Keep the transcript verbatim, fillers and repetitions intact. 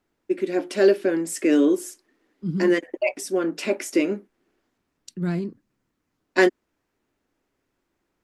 we could have telephone skills, mm-hmm. and then the next one, texting. Right.